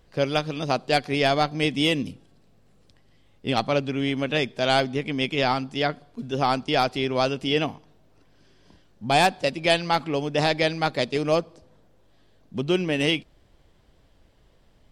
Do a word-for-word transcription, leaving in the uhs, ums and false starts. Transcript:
කරලා කරන සත්‍යක්‍රියාවක් මේ තියෙන්නේ. ඉතින් අපරදුරු වීමට එක්තරා විදිහක මේකේ යාන්ත්‍රියක් බුද්ධ ශාන්තිය ආශිර්වාද තියෙනවා. බයත් ඇති ගැන්මක් ලොමු දැහැ ගැන්මක් ඇති වුණොත් බුදුන් මෙනෙහි